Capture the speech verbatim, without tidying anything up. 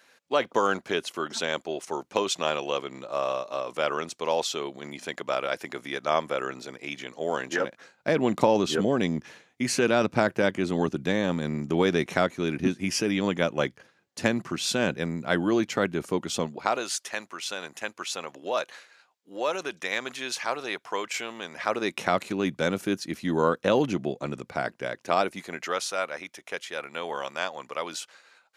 like burn pits, for example, for post nine eleven uh, uh, veterans, but also when you think about it, I think of Vietnam veterans and Agent Orange. Yep. And I had one call this yep. morning. He said, ah, the PACT Act isn't worth a damn, and the way they calculated his, he said he only got like ten percent, and I really tried to focus on how does ten percent and ten percent of what? What are the damages? How do they approach them? And how do they calculate benefits if you are eligible under the PACT Act? Todd, if you can address that. I hate to catch you out of nowhere on that one, but I was